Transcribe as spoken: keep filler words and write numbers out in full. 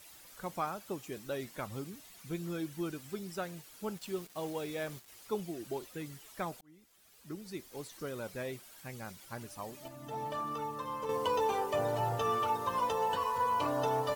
Khám phá câu chuyện đầy cảm hứng về người vừa được vinh danh huân chương O A M công vụ bội tinh cao quý đúng dịp Australia Day hai không hai sáu.